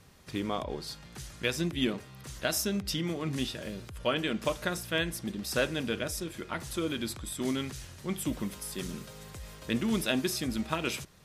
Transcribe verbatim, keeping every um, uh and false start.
Thema aus. Wer sind wir? Das sind Timo und Michael, Freunde und Podcast-Fans mit demselben Interesse für aktuelle Diskussionen und Zukunftsthemen. Wenn du uns ein bisschen sympathisch